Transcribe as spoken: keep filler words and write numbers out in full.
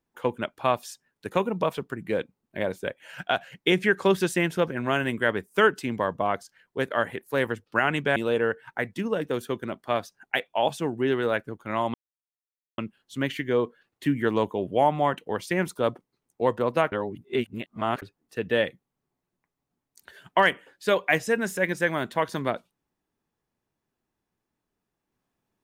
coconut puffs. The coconut puffs are pretty good, I gotta say. Uh, if you're close to Sam's Club and run in and grab a thirteen bar box with our hit flavors, brownie bag later. I do like those coconut puffs. I also really, really like the coconut almond. So make sure you go to your local Walmart or Sam's Club or Bill Doctor today. All right. So I said in the second segment, I'm going to talk some about